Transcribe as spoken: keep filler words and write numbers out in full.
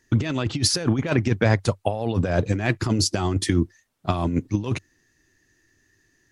again, like you said, we got to get back to all of that. And that comes down to um, look